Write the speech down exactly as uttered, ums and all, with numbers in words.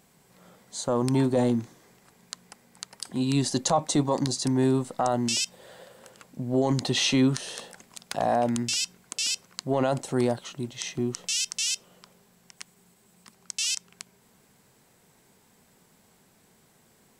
So new game. You use the top two buttons to move and one to shoot. Um, one and three actually to shoot.